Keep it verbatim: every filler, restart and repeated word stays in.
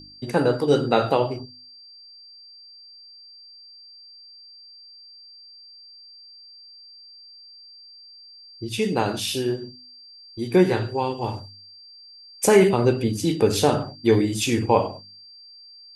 你看能不能难倒你？你去南师一个洋娃娃，在一旁的笔记本上有一句话：